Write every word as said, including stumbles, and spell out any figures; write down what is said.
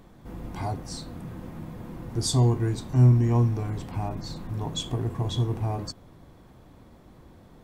pads. The solder is only on those pads, not spread across other pads.